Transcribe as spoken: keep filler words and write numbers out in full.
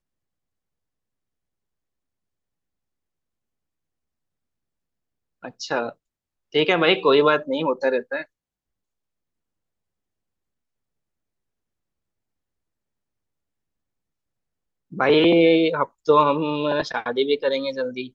अच्छा, ठीक है भाई, कोई बात नहीं, होता रहता है। भाई अब तो हम शादी भी करेंगे जल्दी।